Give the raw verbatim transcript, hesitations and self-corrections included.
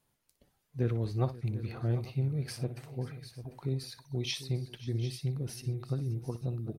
There was nothing behind him except for his bookcase, which seemed to be missing a single important book.